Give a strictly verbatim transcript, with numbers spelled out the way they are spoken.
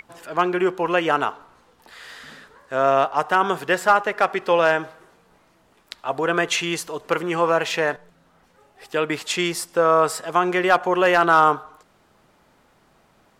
v Evangeliu podle Jana. A tam v desáté kapitole, a budeme číst od prvního verše, chtěl bych číst z Evangelia podle Jana